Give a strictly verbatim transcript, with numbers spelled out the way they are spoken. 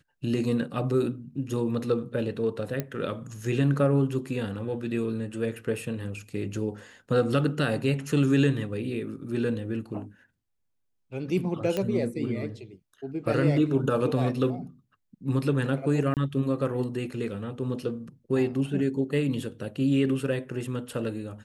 लेकिन अब जो मतलब पहले तो होता था एक्टर, अब विलन का रोल जो किया है ना बॉबी देओल ने, जो एक्सप्रेशन है उसके, जो मतलब लगता है कि एक्चुअल विलन है भाई, ये विलन है बिल्कुल। रणदीप हुड्डा का भी ऐसे ही है एक्चुअली, वो भी और पहले रणदीप एक्टिंग हुड्डा का तो शुरू आया था। मतलब मतलब है ना, कोई राणा तुंगा का रोल देख लेगा ना तो मतलब कोई हाँ दूसरे को कह ही नहीं सकता कि ये दूसरा एक्टर इसमें अच्छा लगेगा।